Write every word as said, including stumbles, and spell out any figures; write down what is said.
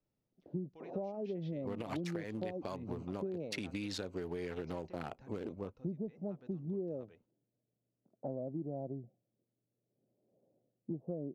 We're not a trendy pub, we've not got T Vs everywhere and all that. We're, we're he just wants to hear, I love you, Daddy. You say,